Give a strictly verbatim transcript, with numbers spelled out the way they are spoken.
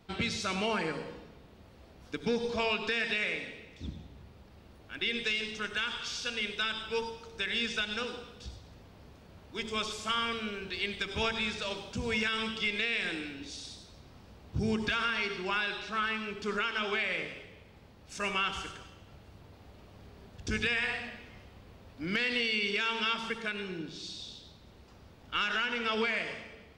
Samoyo, the book called Dead End. And in the introduction in that book, there is a note which was found in the bodies of two young Guineans who died while trying to run away from Africa. Today, many young Africans are running away